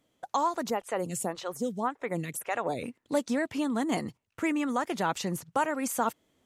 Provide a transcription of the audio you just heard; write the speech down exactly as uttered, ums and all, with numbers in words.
All the jet-setting essentials you'll want for your next getaway, like European linen, premium luggage options, buttery soft